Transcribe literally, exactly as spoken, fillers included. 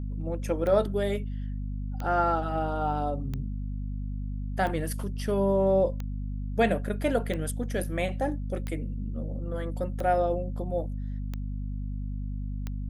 mucho Broadway. Uh, también escucho, bueno, creo que lo que no escucho es metal, porque no, no he encontrado aún como